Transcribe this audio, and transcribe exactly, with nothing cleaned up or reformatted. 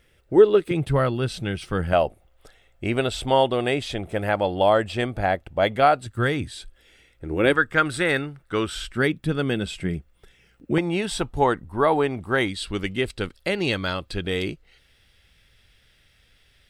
We're looking to our listeners for help. Even a small donation can have a large impact by God's grace, and whatever comes in goes straight to the ministry. When you support Grow in Grace with a gift of any amount today,